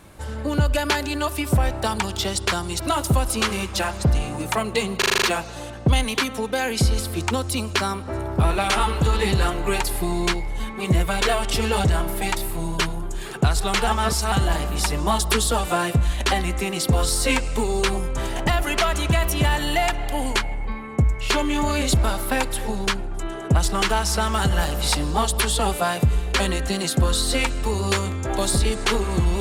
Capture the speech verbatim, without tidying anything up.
Who no get mind, you know fi fight them, no chest them. It's not for teenager, stay away from danger. Many people bury six feet, nothing come. All alhamdulillah, I'm grateful. We never doubt you, Lord, I'm faithful. As long as I'm alive, it's a must to survive. Anything is possible. Everybody get your level. Show me who is perfect who. As long as I'm alive, it's a must to survive. Anything is possible, possible.